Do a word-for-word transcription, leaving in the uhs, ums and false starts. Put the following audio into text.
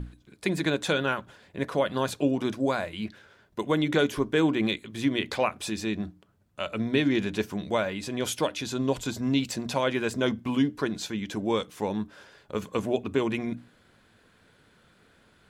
things are going to turn out in a quite nice, ordered way. But when you go to a building, it, presumably it collapses in a myriad of different ways, and your structures are not as neat and tidy. There's no blueprints for you to work from of, of what the building